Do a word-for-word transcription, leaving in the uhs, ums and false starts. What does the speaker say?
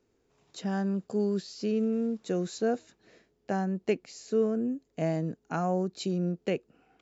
Chan Khun Sing Joseph Tan Teck Soon and Oon Jin Teik